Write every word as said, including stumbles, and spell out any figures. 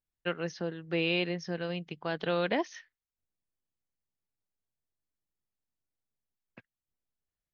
resolver en solo veinticuatro horas.